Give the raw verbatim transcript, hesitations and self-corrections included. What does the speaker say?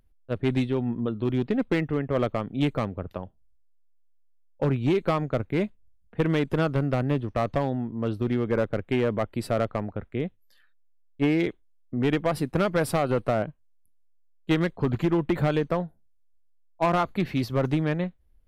सफेदी जो मजदूरी होती है ना, पेंट वेंट वाला काम, ये काम करता हूँ। और ये काम करके फिर मैं इतना धन धान्य जुटाता हूँ मजदूरी वगैरह करके या बाकी सारा काम करके कि मेरे पास इतना पैसा आ जाता है कि मैं खुद की रोटी खा लेता हूँ और आपकी फीस भर दी मैंने।